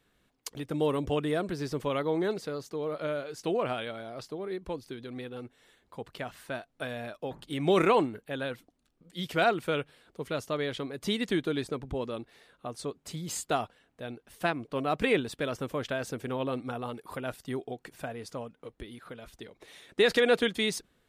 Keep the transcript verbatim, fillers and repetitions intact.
Lite morgonpodd igen, precis som förra gången. Så jag står, äh, står här, ja, jag står i poddstudion med en kopp kaffe. Äh, och imorgon, eller ikväll för de flesta av er som är tidigt ute och lyssnar på podden, alltså tisdag den femtonde april spelas den första S M-finalen mellan Skellefteå och Färjestad uppe i Skellefteå. Det ska vi naturligtvis